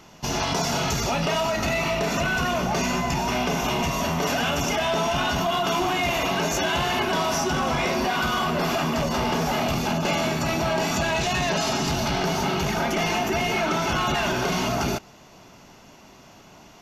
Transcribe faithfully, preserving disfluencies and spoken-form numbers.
Watch out, we're taking the sound. I'm going up for the wind. The sun not slowing down. I think you think we're excited. I can't take it home.